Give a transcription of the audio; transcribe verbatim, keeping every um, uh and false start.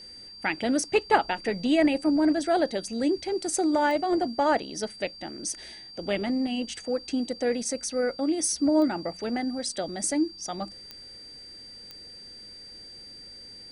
Franklin was picked up after D N A from one of his relatives linked him to saliva on the bodies of victims. The women aged fourteen to thirty-six were only a small number of women who are still missing. Some of